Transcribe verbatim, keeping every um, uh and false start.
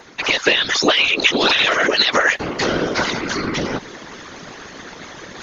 get them playing whatever, whenever.